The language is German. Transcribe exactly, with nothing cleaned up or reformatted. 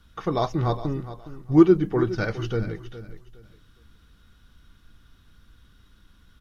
verlassen hatten, wurde die Polizei verständigt.